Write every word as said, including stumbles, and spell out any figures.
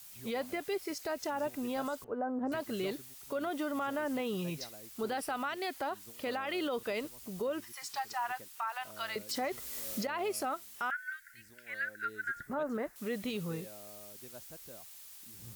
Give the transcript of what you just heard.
यद्यपि शिष्टाचारक नियमक उल्लंघनक लेल कोनो जुर्माना नहि अछि, मुदा सामान्यतः खेलाड़ी लोकनि गोल्फ शिष्टाचारक पालन करैत छथि जाहि सँ आन लोकनिक खेलक अनुभव में वृद्धि होय।